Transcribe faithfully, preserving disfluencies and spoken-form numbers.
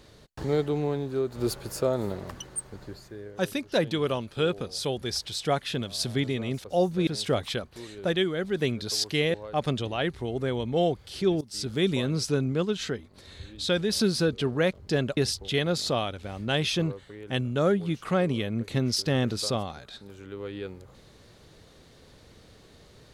I think they do it on purpose, all this destruction of civilian infrastructure. They do everything to scare. Up until April, there were more killed civilians than military. So this is a direct and obvious genocide of our nation, and no Ukrainian can stand aside.